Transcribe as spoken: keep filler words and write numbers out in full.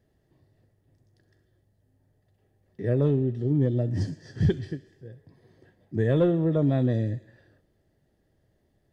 இளவு வீட்டிலேருந்து எல்லாத்தையும் இந்த இளவு வீடை நான்